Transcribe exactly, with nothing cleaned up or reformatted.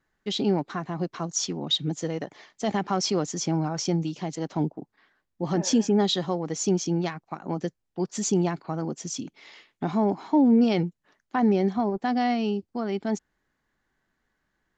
就是因为我怕他会抛弃我什么之类的，在他抛弃我之前，我要先离开这个痛苦。我很庆幸那时候我的信心压垮，我的不自信压垮了我自己。然后后面半年后，大概过了一段